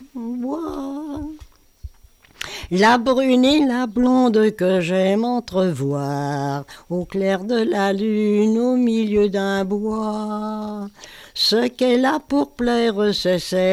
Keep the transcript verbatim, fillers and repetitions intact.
bois. La brune et la blonde que j'aime entrevoir, au clair de la lune, au milieu d'un bois. Ce qu'elle a pour plaire, c'est celle